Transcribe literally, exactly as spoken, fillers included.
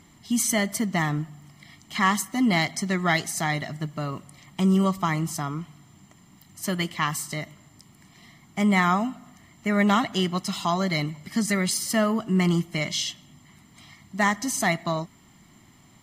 He said to them, "Cast the net to the right side of the boat, and you will find some." So they cast it. And now they were not able to haul it in because there were so many fish. That disciple